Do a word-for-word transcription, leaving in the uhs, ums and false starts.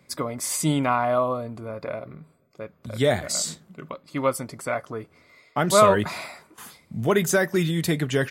was going senile and that um, that, that yes, uh, he wasn't exactly. I'm well, sorry. What exactly do you take objection